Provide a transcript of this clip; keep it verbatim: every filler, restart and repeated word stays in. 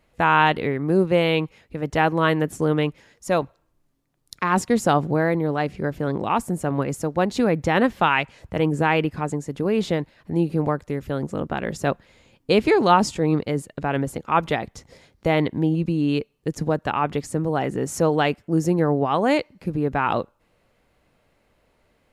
fad or you're moving, you have a deadline that's looming. So ask yourself where in your life you are feeling lost in some ways. So once you identify that anxiety causing situation, and then you can work through your feelings a little better. So if your lost dream is about a missing object, then maybe it's what the object symbolizes. So like losing your wallet could be about